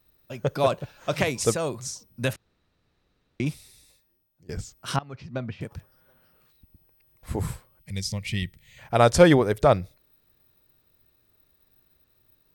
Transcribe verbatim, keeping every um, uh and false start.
Like God. Okay, so, so the yes. How much is membership? Oof, and it's not cheap. And I'll tell you what they've done.